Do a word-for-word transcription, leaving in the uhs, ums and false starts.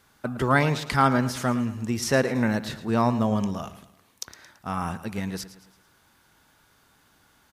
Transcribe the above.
deranged comments from the said internet we all know and love. Uh, again, just